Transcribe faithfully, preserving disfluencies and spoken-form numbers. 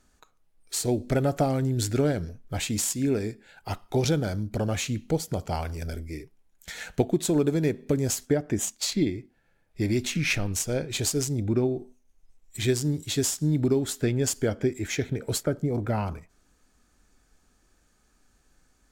Jsou prenatálním zdrojem naší síly a kořenem pro naší postnatální energii. Pokud jsou ledviny plně spjaty s či, je větší šance, že se z ní budou, že, z ní, že s ní budou stejně spjaty i všechny ostatní orgány.